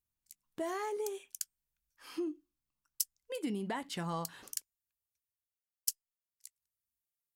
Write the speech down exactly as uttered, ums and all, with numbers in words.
بله. میدونین بچه ها،